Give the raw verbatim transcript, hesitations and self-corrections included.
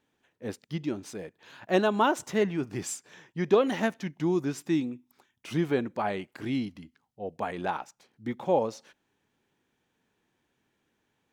as Gideon said. And I must tell you this, you don't have to do this thing driven by greed or by lust, because